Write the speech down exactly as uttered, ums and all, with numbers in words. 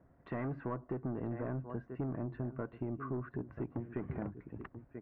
James Watt didn't invent the steam engine, but he improved it significantly.